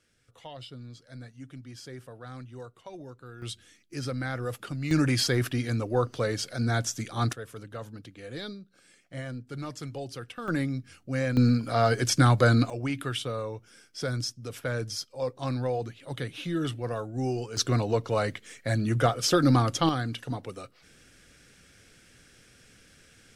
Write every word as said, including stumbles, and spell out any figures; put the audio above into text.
Cautions and that you can be safe around your coworkers is a matter of community safety in the workplace, and that's the entree for the government to get in. And the nuts and bolts are turning when uh, it's now been a week or so since the feds unrolled, okay, here's what our rule is going to look like, and you've got a certain amount of time to come up with a